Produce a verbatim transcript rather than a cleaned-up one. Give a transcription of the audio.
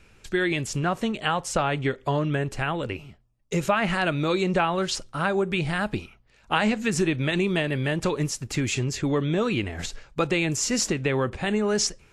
Experience nothing outside your own mentality. If I had a million dollars, I would be happy. I have visited many men in mental institutions who were millionaires, but they insisted they were penniless